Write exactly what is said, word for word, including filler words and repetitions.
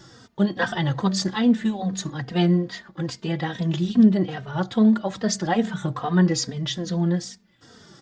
Und nach einer kurzen Einführung zum Advent und der darin liegenden Erwartung auf das dreifache Kommen des Menschensohnes